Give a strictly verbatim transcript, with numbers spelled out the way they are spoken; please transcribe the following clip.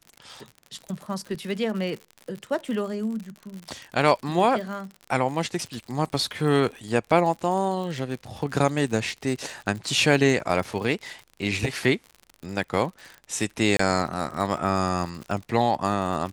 Je comprends ce que tu veux dire, mais euh, toi, tu l'aurais où, du coup, Alors le moi, terrain? alors moi je t'explique. Moi parce que il y a pas longtemps, j'avais programmé d'acheter un petit chalet à la forêt et je l'ai fait. D'accord. C'était un, un, un- un- un plan, un, un